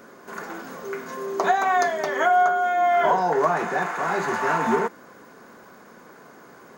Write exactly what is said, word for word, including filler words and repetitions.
Hey, hey! All right, that prize is now yours.